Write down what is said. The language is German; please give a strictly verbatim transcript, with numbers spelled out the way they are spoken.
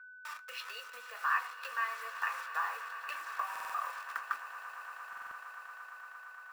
besteht mit der Marktgemeinde Sankt Veit im Fonds auf.